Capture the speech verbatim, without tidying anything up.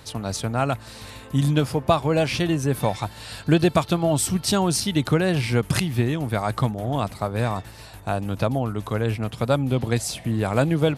nationale. Il ne faut pas relâcher les efforts. Le département soutient aussi les collèges privés. On verra comment, à travers euh, notamment le collège Notre-Dame de Bressuire. La nouvelle